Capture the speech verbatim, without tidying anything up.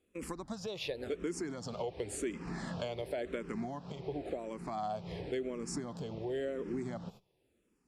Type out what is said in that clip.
for the position. They see it as an open seat, and the fact that the more people who qualify, they want to see, okay, where we have